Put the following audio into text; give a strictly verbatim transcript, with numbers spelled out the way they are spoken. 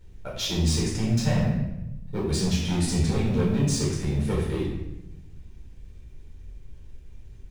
in sixteen ten. It was introduced into England in sixteen fifty.